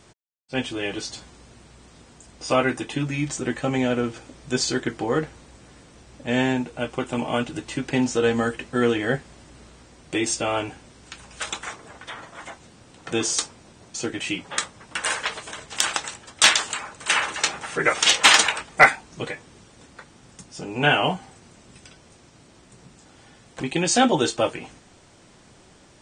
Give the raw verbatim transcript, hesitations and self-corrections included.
Essentially I just soldered the two leads that are coming out of this circuit board, and I put them onto the two pins that I marked earlier based on this circuit sheet. Frig off. Ah, okay. So now we can assemble this puppy.